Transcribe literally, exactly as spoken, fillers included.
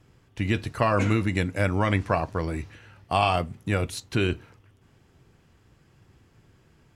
to get the car moving and, and running properly. Uh, you know, it's to